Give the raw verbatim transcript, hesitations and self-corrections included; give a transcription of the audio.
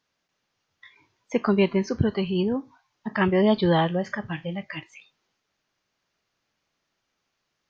Se convierte en su protegido a cambio de ayudarlo a escapar de la cárcel.